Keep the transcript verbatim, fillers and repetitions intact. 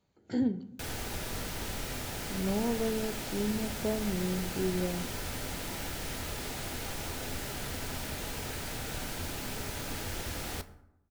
Новая кинокомедия.